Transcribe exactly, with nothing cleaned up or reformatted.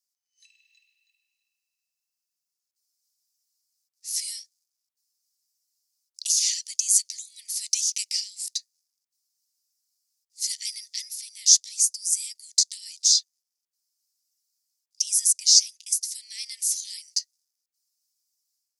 Für. Ich habe diese Blumen für dich gekauft. Für einen Anfänger sprichst du sehr gut Deutsch. Dieses Geschenk ist für meinen Freund.